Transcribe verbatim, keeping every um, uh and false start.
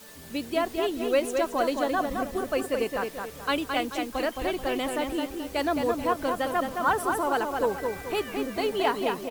विद्यार्थी युएसच्या कॉलेजांना भरपूर पैसे देतात आणि त्यांची परतफेड करण्यासाठी त्यांना मोठ्या कर्जाचा भार सोसावा लागतो. हे दुर्दैवी आहे.